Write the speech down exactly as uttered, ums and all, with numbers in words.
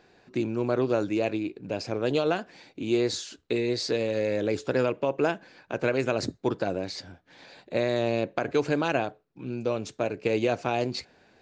L'últim número del diari de Cerdanyola i és, és eh, la història del poble a través de les portades. Eh, per què ho fem ara? Doncs perquè ja fa anys